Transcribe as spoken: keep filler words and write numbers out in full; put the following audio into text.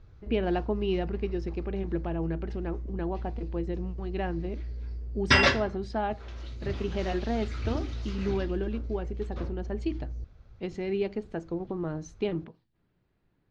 pierda la comida, porque yo sé que, por ejemplo, para una persona un aguacate puede ser muy grande. Usa lo que vas a usar, refrigera el resto y luego lo licúas y te sacas una salsita. Ese día que estás como con más tiempo.